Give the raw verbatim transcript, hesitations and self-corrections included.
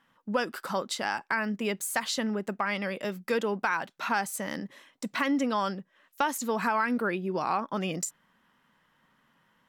woke culture and the obsession with the binary of good or bad person, depending on, first of all, how angry you are on the internet.